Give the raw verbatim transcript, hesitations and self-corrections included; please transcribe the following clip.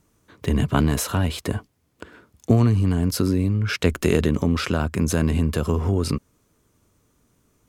denn er wann es reichte. Ohne hineinzusehen, steckte er den Umschlag in seine hintere Hosen.